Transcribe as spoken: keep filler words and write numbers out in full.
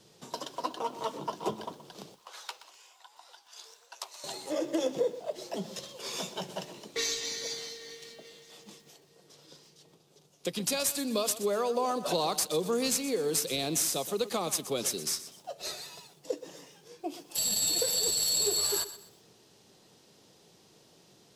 The contestant must wear alarm clocks over his ears and suffer the consequences.